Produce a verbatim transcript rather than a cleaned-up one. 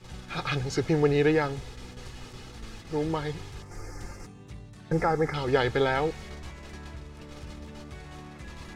อ่านหนังสือพิมพ์วันนี้หรือยังรู้ไหมมันกลายเป็นข่าวใหญ่ไปแล้ว